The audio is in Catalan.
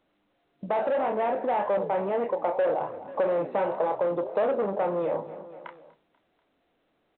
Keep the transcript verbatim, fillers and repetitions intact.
Va treballar per a la companyia de Coca-Cola, començant com a conductor d'un camió.